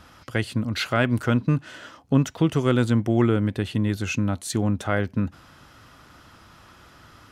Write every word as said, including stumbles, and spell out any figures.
sprechen und schreiben könnten und kulturelle Symbole mit der chinesischen Nation teilten.